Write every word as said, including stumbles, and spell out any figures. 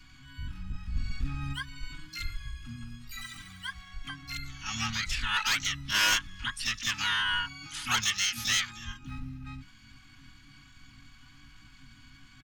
I want to make sure I get that particular frontage saved.